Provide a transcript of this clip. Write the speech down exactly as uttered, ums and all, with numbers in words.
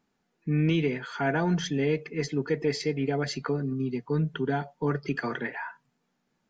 Nire jaraunsleek ez lukete ezer irabaziko nire kontura hortik aurrera.